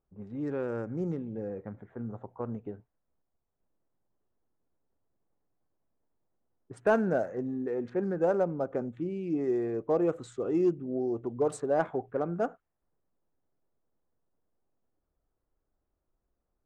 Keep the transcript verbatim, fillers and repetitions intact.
جزيرة مين اللي كان في الفيلم ده؟ فكرني كده. استنى، ال- الفيلم ده لما كان فيه قرية في الصعيد وتجار سلاح والكلام ده.